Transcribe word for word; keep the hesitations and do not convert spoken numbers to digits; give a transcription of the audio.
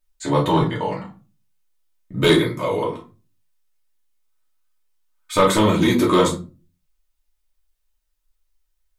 Se vaan toimi on. Baden-Powell. Saksan liittokansleri